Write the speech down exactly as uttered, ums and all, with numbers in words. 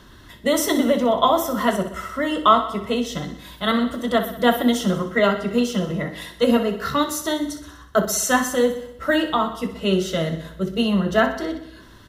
This individual also has a preoccupation, and I'm going to put the def- definition of a preoccupation over here. They have a constant, obsessive preoccupation with being rejected,